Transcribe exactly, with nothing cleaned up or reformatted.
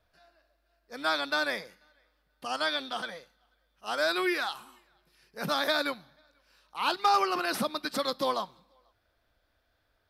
എന്നാ കണ്ടാനേ? തല കണ്ടാനേ. ഹല്ലേലൂയ. ഏതായാലും ആത്മാവുള്ളവനെ സംബന്ധിച്ചിടത്തോളം